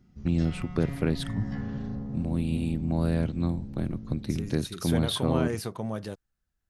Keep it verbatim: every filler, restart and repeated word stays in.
sonido súper fresco, muy moderno, bueno, con Sí, sí, tintes sí, como de suena como a soul. eso, como allá.